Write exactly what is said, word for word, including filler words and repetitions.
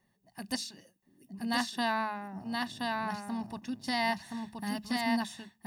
ale też nasza, nasza, nasze samopoczucie, nasze samopoczucie nasze